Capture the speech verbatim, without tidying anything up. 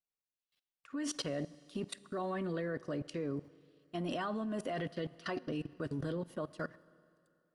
Twisted keeps growing lyrically too, and the album is edited tightly with little filter.